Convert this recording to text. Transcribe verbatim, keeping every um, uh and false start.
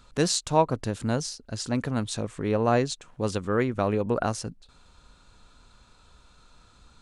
This talkativeness, as Lincoln himself realized, was a very valuable asset.